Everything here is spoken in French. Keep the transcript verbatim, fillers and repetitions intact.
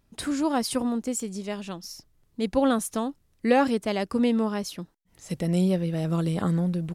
toujours à surmonter ces divergences. Mais pour l'instant, l'heure est à la commémoration. Cette année, il va y avoir les un an de